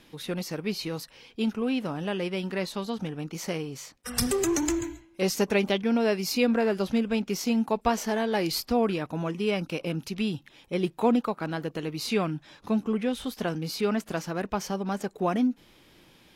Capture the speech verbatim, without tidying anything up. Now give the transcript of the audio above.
y servicios, incluido en la Ley de Ingresos dos mil veintiséis. Este treinta y uno de diciembre del dos mil veinticinco pasará a la historia como el día en que M T V, el icónico canal de televisión, concluyó sus transmisiones tras haber pasado más de cuarenta